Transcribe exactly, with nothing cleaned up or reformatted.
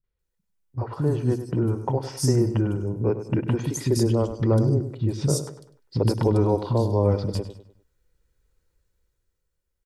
Après, je vais te conseiller de, bah, de te fixer déjà un planning qui est simple. Ça dépend de ton travail, ça